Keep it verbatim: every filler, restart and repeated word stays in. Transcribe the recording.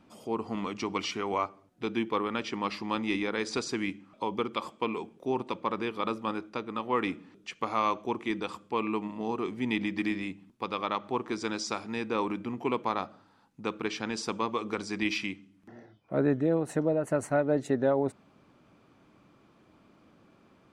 خور هم جوبل شوی د دوی پر وینا چې ماشومان یې یری سسوي او بیرته خپل کور ته پر دې غرض باندې تګ نه غواړي چې په هغه کور کې د خپل مور وینې لیدلې دي. په دغه راپور کې ځینې صحنې د اوریدونکو لپاره د پریشانۍ سبب ګرځېدی شي. د دې اوسې به داسې اصحاب چې دا اوس